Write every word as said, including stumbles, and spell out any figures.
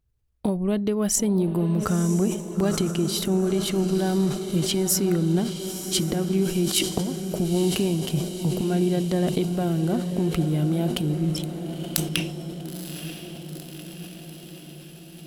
Obulwadde bwa ssennyiga omukambwe bwateeka ekitongole ky'obulamu eky'ensi yonna ki W H O ku bunkenke okumalira ddala ebbanga kumpi lya myaka ebiri.